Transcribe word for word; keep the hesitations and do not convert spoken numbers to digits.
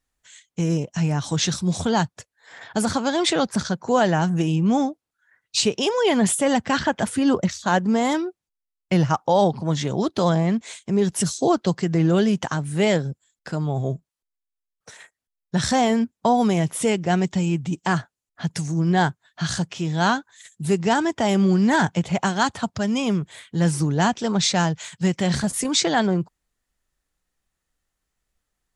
היה חושך מוחלט. אז החברים שלו צחקו עליו ואיימו, שאם הוא ינסה לקחת אפילו אחד מהם, אל האור, כמו שהוא טוען, הם ירצחו אותו כדי לא להתעבר כמוהו. לכן, אור מייצג גם את הידיעה, התבונה, החקירה, וגם את האמונה, את הארת הפנים לזולת למשל, ואת היחסים שלנו עם